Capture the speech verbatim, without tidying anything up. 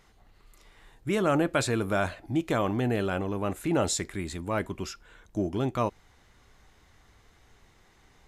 Vielä on epäselvää, mikä on meneillään olevan finanssikriisin vaikutus Googlen kautta.